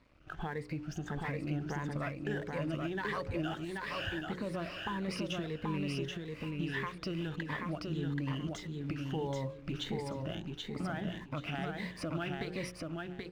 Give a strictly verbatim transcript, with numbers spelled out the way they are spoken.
part of these people sometimes hate me and brands like, you're not helping us, you're not helping us. Because I honestly truly believe you have to look at what you need before you choose something. Right? Okay. So my biggest, so my big